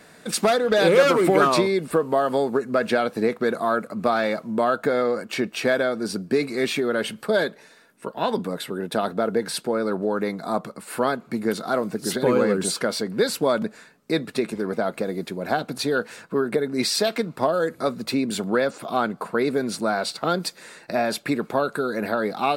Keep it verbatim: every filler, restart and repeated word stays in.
Spider-Man Here number fourteen go. from Marvel, written by Jonathan Hickman, art by Marco Checchetto. This is a big issue, and I should put, for all the books we're going to talk about, a big spoiler warning up front, because I don't think there's Spoilers. any way of discussing this one in particular without getting into what happens here. We're getting the second part of the team's riff on Kraven's last hunt, as Peter Parker and Harry